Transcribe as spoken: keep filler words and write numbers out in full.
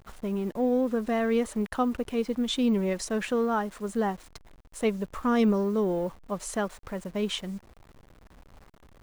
Nothing in all the various and complicated machinery of social life was left, save the primal law of self-preservation.